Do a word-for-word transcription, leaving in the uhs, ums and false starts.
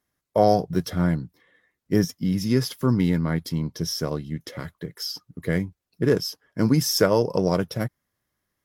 all the time. It is easiest for me and my team to sell you tactics. Okay. It is. And we sell a lot of tactics.